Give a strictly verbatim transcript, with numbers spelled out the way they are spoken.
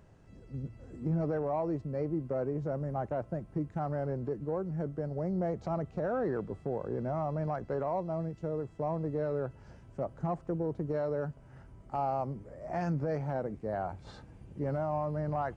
you know, there were all these Navy buddies. I mean, like I think Pete Conrad and Dick Gordon had been wingmates on a carrier before, you know. I mean, like they'd all known each other, flown together, felt comfortable together, um, and they had a gas, you know. I mean, like